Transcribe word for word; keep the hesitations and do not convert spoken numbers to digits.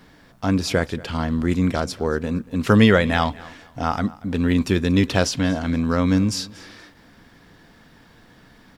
undistracted time reading God's Word. And, and for me right now, uh, I've been reading through the New Testament. I'm in Romans.